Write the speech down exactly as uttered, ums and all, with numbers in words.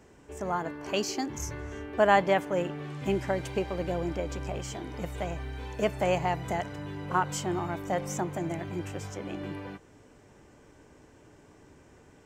It's a lot of patience, but I definitely encourage people to go into education if they, if they have that option or if that's something they're interested in.